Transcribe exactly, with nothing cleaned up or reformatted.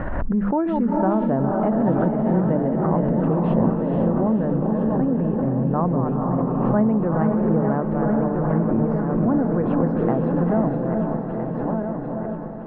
Before she saw them, Edna could see them in altercation. The woman, plainly an anomaly, claiming the right to be allowed to perform duties, one of which was to answer the bell.